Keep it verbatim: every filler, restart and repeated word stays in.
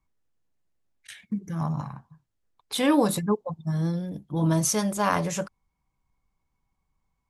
是的，其实我觉得我们我们现在就是